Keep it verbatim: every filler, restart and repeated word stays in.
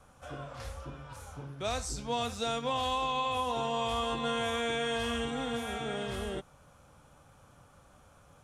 بس با زبان